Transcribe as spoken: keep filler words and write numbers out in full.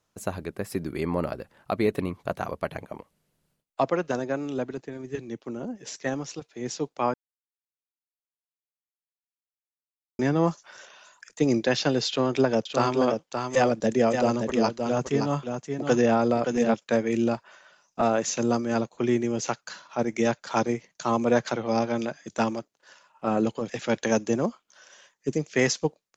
සහගත සිදුවීම් මොනවාද? අපි එතනින් කතාව පටන් ගමු. අපිට දැනගන්න ලැබිලා තියෙන විදිහට නිපුණ ස්කෑමර්ස්ලා Facebook පාවිච්චි කරනවා. ඉතින් ඉන්ටර්නැෂනල් රෙස්ටොරන්ට්ලා ගත්තාම ගත්තාම යාලා දැඩි අවධානයක් යොදලා තියෙනවා. මොකද යාලා රට ඇවිල්ලා ඉස්සෙල්ලාම යාලා කුලී නිවසක් හරි ගයක් හරි කාමරයක් හරි හොයාගන්න ඉතාමත් ලොකු එෆර්ට් එකක් දෙනවා. ඉතින් Facebook